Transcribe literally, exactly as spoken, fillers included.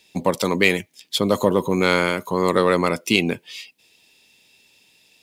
comportano bene. Sono d'accordo con, con l'onorevole Marattin.